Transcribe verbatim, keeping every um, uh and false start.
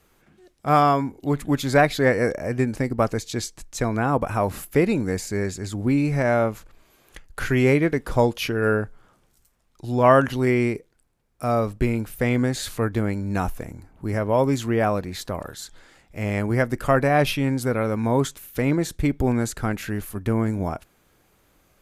Um, which which is actually, I, I didn't think about this just till now, but how fitting this is, is we have created a culture largely of being famous for doing nothing. We have all these reality stars, and we have the Kardashians that are the most famous people in this country for doing what?